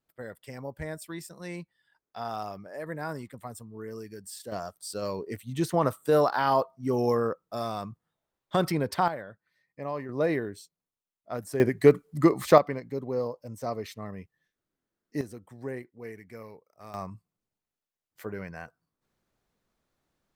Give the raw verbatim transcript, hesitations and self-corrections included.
pair of camo pants recently. Um, every now and then you can find some really good stuff. So if you just want to fill out your um, hunting attire and all your layers, I'd say that good, good shopping at Goodwill and Salvation Army is a great way to go um, for doing that.